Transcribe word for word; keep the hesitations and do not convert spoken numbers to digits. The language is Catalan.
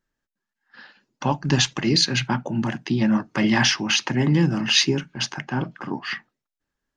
Poc després es va convertir en el pallasso estrella del circ estatal rus.